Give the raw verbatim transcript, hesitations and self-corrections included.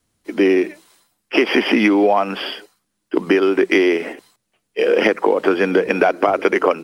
the K C C U wants to build a, a headquarters in the in that part of the country.